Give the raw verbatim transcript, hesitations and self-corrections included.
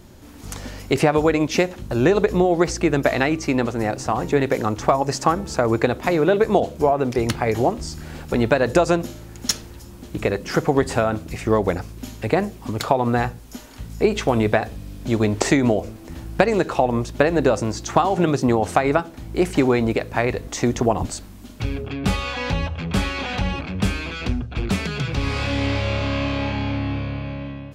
If you have a winning chip, a little bit more risky than betting eighteen numbers on the outside. You're only betting on twelve this time, so we're going to pay you a little bit more rather than being paid once. When you bet a dozen, you get a triple return if you're a winner. Again, on the column there, each one you bet, you win two more. Betting the columns, betting the dozens, twelve numbers in your favour. If you win, you get paid at two to one odds.